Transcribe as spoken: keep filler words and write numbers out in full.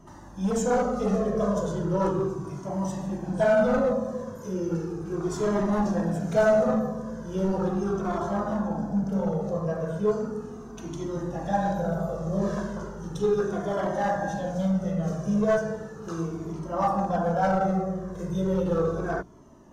Y eso es lo que estamos haciendo hoy. Estamos ejecutando eh, lo que se ha venido planificando y hemos venido trabajando en conjunto con la región, que quiero destacar el trabajo de hoy, y quiero destacar acá especialmente en Artigas eh, el trabajo invalorable que tiene la doctora